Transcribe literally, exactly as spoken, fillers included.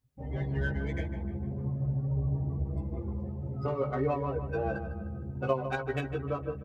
So, are you all uh, at all apprehensive about this?